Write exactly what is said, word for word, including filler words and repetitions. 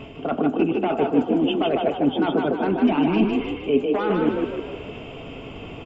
tra Consiglio di Stato e Consiglio Municipale che ha funzionato per tanti anni, e quando